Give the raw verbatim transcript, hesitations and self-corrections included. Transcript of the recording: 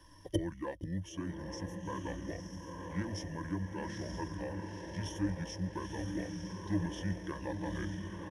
اور یعقوب سے یوسف پیدا ہوا۔ یہ اس مریم کا شوہر تھا جس سے یسوع پیدا ہوا جو مسیح کہلاتا ہے۔